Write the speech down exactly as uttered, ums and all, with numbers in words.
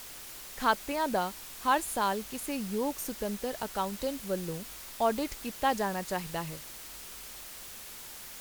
ਖਾਤਿਆਂ ਦਾ ਹਰ ਸਾਲ ਕਿਸੇ ਯੋਗ ਸੁਤੰਤਰ ਅਕਾਊਂਟੈਂਟ ਵੱਲੋਂ ਆਡਿਟ ਕੀਤਾ ਜਾਣਾ ਚਾਹੀਦਾ ਹੈ।